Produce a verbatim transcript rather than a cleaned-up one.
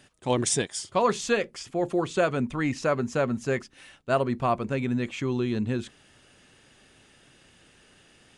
Caller number six. Caller six, four four seven, three seven seven six. That'll be popping. Thank you to Nick Shuley and his